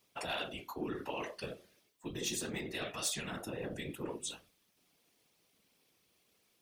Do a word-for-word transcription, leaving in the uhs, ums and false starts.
La di Cole Porter fu decisamente appassionata e avventurosa.